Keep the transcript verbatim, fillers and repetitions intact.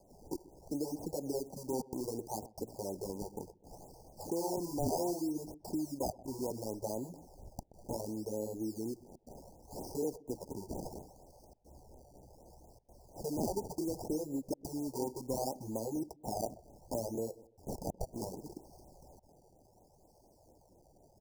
근데 kita berkumpul dari partai keluarga maupun. So now we will see that we are now done, and uh, we will save the proof. So now that we are saved, we can go to the ninth tab and uh, ninth.